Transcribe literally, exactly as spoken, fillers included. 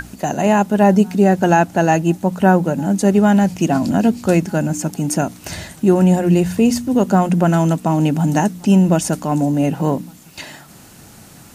निकायलाई आपराधिक क्रियाकलापका लागि पक्राउ गर्न, जरिवाना तिराउन र कैद गर्न सकिन्छ। यो उनीहरूले फेसबुक अकाउन्ट बनाउन पाउने भन्दा तीन वर्ष कम उमेर हो।